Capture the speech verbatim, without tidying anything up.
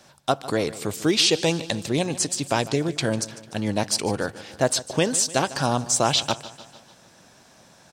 Upgrade for free shipping and three sixty-five day returns on your next order. That's quince.com slash up.